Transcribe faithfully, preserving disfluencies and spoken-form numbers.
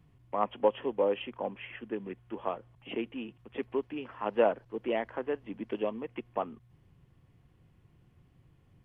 পাঁচ বছর বয়সী কম শিশুদের মৃত্যু হার সেইটি হচ্ছে প্রতি হাজার প্রতি এক হাজার জীবিত জন্মে তিপ্পান্ন।